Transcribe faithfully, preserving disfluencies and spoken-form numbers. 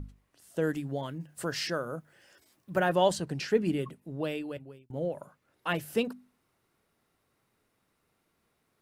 thirty-one for sure, but I've also contributed way, way, way more. I think